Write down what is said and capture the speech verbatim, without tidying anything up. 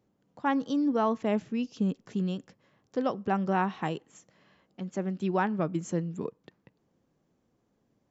Kwan In Welfare Free Clinic Telok Blangah Heights and Seventy One Robinson Road